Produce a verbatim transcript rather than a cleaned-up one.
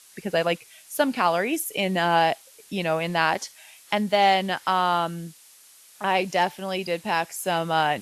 because I like some calories in, uh, you know, in that. And then, um, I definitely did pack some, uh,